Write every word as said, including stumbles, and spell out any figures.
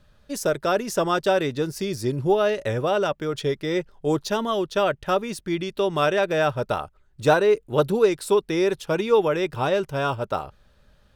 સરકારી સમાચાર એજન્સી ઝિન્હુઆએ અહેવાલ આપ્યો છે કે ઓછામાં ઓછા અઠ્ઠાવીસ પીડિતો માર્યા ગયા હતા, જ્યારે વધુ એકસો તેર છરીઓ વડે ઘાયલ થયા હતા.